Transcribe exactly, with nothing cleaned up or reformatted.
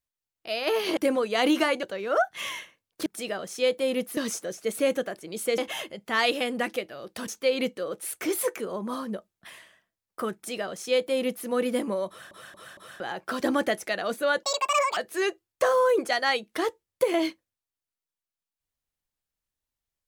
ええー、でもやりがいだとよ。キャッチが教えている教師として生徒たちに接して大変だけど閉じているとつくづく思うの。こっちが教えているつもりでも子供たちから教わっている方がずっと多いんじゃないかって。